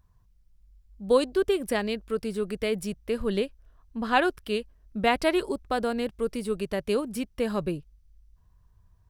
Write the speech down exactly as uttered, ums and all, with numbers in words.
বৈদ্যুতিক যানের প্রতিযোগিতায় জিততে হলে ভারতকে ব্যাটারি উৎপাদনের প্রতিযোগিতাতেও জিততে হবে।